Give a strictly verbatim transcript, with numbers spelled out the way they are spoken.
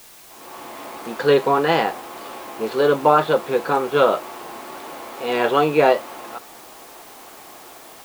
You click on that. This little box up here comes up. And as long as you got